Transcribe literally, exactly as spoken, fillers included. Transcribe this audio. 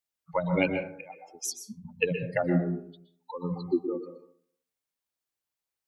pueden ver, a veces materia fecal con un estudio